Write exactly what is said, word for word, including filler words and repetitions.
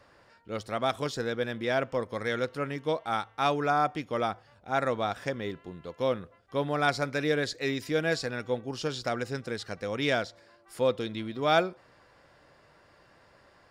Los trabajos se deben enviar por correo electrónico a aula apicola arroba gmail punto com. Como en las anteriores ediciones, en el concurso se establecen tres categorías: foto individual,